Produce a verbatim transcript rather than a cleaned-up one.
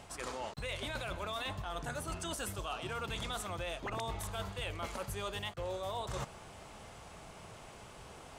ですけども、で今からこれをね、あの高さ調節とかいろいろできますので、これを使ってまあ活用でね、動画を撮って